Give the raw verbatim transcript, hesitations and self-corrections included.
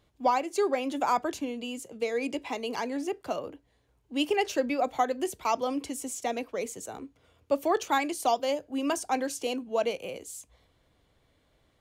Why does your range of opportunities vary depending on your zip code? We can attribute a part of this problem to systemic racism. Before trying to solve it, we must understand what it is.